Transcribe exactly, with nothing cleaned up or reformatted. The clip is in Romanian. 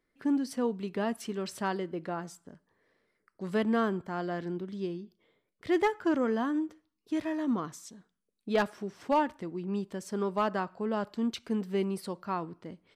cându-se obligațiilor sale de gazdă. Guvernanta, la rândul ei, credea că Roland era la masă. Ea fu foarte uimită să nu o vadă acolo atunci când veni să o caute